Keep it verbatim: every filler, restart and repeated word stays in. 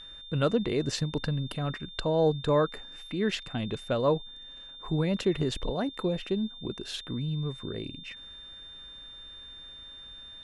Another day the simpleton encountered a tall, dark, fierce kind of fellow, who answered his polite question with a scream of rage.